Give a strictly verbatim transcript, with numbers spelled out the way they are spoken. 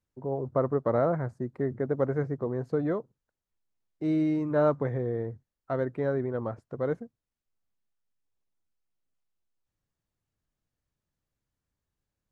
Tengo un par preparadas, así que ¿qué te parece si comienzo yo? Y nada, pues eh, a ver quién adivina más, ¿te parece?